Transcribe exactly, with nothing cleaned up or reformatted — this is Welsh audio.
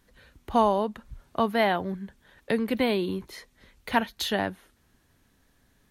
Pob o fewn yn gwneud cartref.